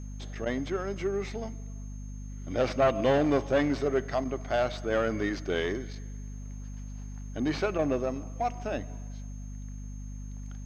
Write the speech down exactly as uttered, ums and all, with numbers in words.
stranger in Jerusalem, and hast not known the things that are come to pass there in these days? And he said unto them, What things?